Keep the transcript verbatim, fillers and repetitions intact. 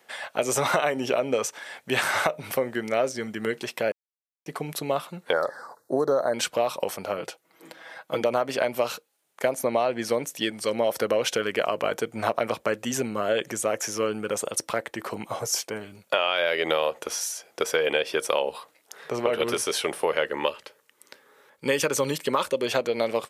Also es war eigentlich anders. Wir hatten vom Gymnasium die Möglichkeit, ein Praktikum zu machen ja. oder einen Sprachaufenthalt. Und dann habe ich einfach ganz normal wie sonst jeden Sommer auf der Baustelle gearbeitet und habe einfach bei diesem Mal gesagt, sie sollen mir das als Praktikum ausstellen. Ah ja, genau. Das, das erinnere ich jetzt auch. Das war gut. Du hattest es schon vorher gemacht. Nee, ich hatte es noch nicht gemacht, aber ich hatte dann einfach